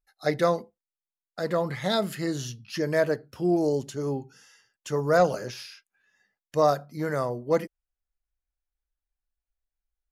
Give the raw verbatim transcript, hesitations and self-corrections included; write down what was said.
I don't, I don't have his genetic pool to, to relish, but you know, what